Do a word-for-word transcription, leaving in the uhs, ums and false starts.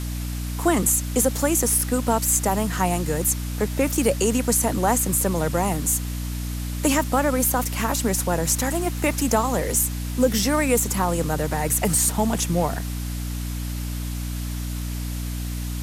Quince is a place to scoop up stunning high-end goods for fifty to eighty percent less than similar brands. They have buttery soft cashmere sweaters starting at fifty dollars, luxurious Italian leather bags, and so much more.